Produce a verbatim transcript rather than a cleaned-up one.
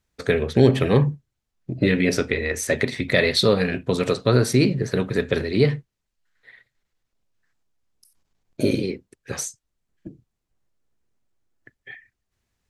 queremos mucho, ¿no? Yo pienso que sacrificar eso en pos de otras cosas, sí, es algo que se perdería. Y, pues,